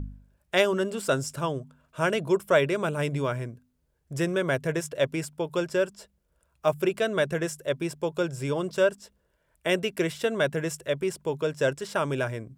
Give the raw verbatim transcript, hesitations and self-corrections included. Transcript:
ऐं उन्हनि जूं संस्थाऊं हाणे गुड फ्राइडे मल्हाईंदियूं आहिनि, जिनि में Methodist Episcopal church, African Methodist Episcopal Xeon church ऐं दी क्रिश्चियन मेथडिस्ट एपिस्कोपल चर्च शामिल आहिनि।